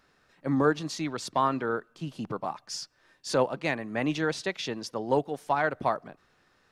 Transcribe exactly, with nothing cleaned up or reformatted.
Emergency responder keykeeper box. So again, in many jurisdictions, the local fire department